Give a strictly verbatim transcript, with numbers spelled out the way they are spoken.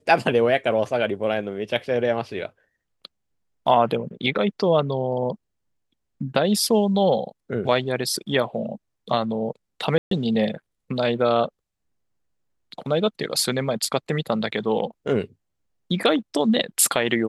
ただで親からお下がりもらえるのめちゃくちゃ羨ましいわ。ああ、でもね、意外とあの、ダイソーのうん。ワイヤレスイヤホン、あの、試しにね、この間、この間っていうか数年前使ってみたんだけど、うん。意外とね、使えるよ。